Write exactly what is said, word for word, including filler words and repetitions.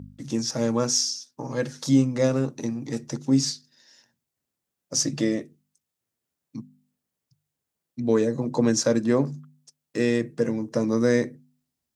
y quién sabe más. Vamos a ver quién gana en este quiz. Así que voy a com- comenzar yo eh, preguntándote